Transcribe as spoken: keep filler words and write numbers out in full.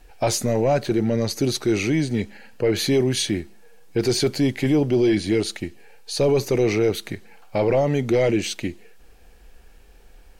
основатели монастырской жизни по всей Руси. Это святые Кирилл Белоезерский, Савва Сторожевский, Авраам Игаличский,